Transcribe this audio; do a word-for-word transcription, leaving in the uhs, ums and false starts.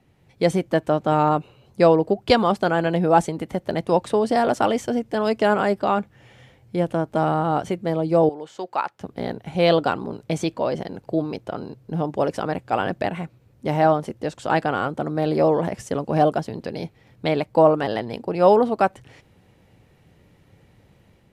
Ja sitten tota, joulukukkia mä ostan aina ne hyväsintit, että ne tuoksuu siellä salissa sitten oikeaan aikaan. Ja tota, sitten meillä on joulusukat. Meidän Helgan, mun esikoisen kummit, on, he on puoliksi amerikkalainen perhe. Ja he on sitten joskus aikanaan antanut meille joululahjaksi silloin, kun Helga syntyi, niin meille kolmelle niin kuin joulusukat.